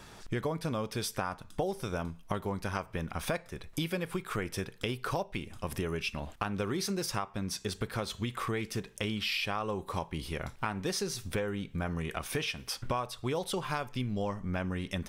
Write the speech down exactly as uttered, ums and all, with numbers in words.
you're going to notice that both of them are going to have been affected, even if we created a copy of the original. And the reason this happens is because we created a shallow copy here, and this is very memory efficient. But we also have the more memory intensive